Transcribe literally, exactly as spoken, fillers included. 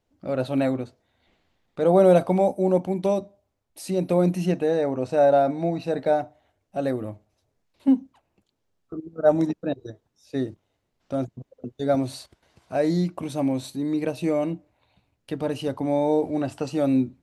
ahora son euros. Pero bueno, era como uno punto ciento veintisiete de euro, o sea, era muy cerca al euro. Era muy diferente, sí. Entonces, llegamos ahí, cruzamos de inmigración, que parecía como una estación